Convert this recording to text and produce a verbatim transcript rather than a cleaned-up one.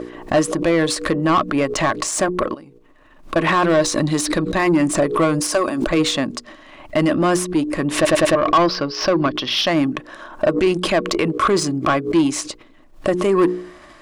as the bears could not be attacked separately. But Hatteras and his companions had grown so impatient, and it must be confessed they were also so much ashamed of being kept in prison by beasts, that they would